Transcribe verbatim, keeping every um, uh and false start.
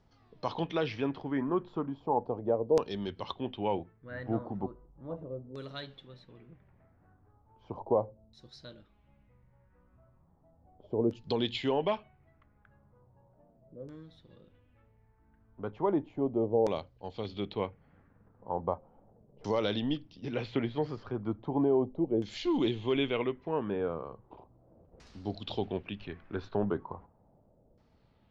Par contre, là, je viens de trouver une autre solution en te regardant, et mais par contre, waouh, ouais, beaucoup, non, beaucoup. Faut... Moi, j'aurais wall ride, tu vois, sur le... Sur quoi? Sur ça, là. Sur le... Dans les tuyaux en bas? Non, non, sur... Bah, tu vois les tuyaux devant, là, en face de toi, en bas. Tu vois, à la limite, la solution, ce serait de tourner autour et pfiou, et voler vers le point, mais... Euh... Beaucoup trop compliqué. Laisse tomber, quoi.